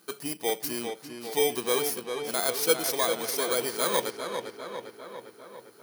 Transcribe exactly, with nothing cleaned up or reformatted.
the people to full devotion. And I've said this a lot, I'm going to say it right here. I love it. I love it. I love it. I love it.